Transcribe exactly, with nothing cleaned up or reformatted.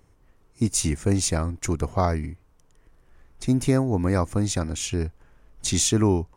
一起分享主的话语。今天我们要分享的是启示录